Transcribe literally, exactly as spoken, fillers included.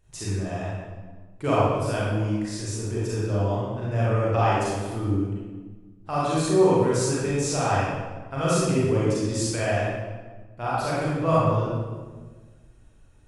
to there. Goblins have weeks as the bitter dawn, and never a bite of food. I'll just go over and slip inside. I mustn't give way to despair. Perhaps I can bumble.